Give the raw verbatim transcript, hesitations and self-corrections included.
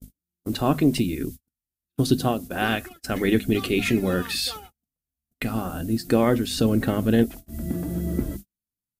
I'm talking to you. I'm supposed to talk back. That's how radio communication works. God, these guards are so incompetent.